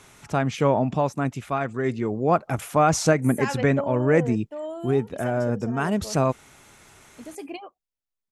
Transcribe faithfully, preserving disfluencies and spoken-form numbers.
Time show on Pulse ninety-five Radio. What a fast segment it's been already with uh, the man himself.